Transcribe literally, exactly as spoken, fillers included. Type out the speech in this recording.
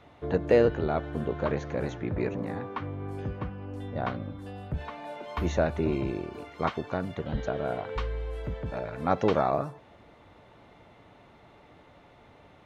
detail gelap untuk garis-garis bibirnya yang bisa dilakukan dengan cara uh, natural.